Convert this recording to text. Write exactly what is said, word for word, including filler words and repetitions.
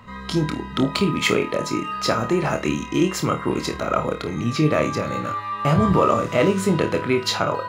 কিন্তু দুঃখের বিষয় এটা যে যাদের হাতেই এক্স মার্ক রয়েছে তারা হয়তো নিজেরাই জানে না। এমন বলা হয় আলেকজান্ডার দ্য গ্রেট ছাড়াও